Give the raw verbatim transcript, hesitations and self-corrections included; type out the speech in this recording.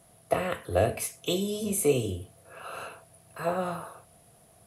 That looks easy. Oh,